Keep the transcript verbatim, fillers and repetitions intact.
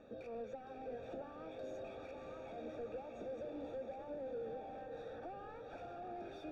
Desire flies and forgets his infidelity.